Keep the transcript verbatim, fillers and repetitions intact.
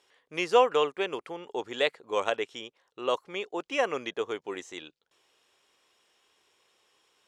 নিজৰ দলটোৱে নতুন অভিলেখ গঢ়া দেখি লক্ষ্মী অতি আনন্দিত হৈ পৰিছিল।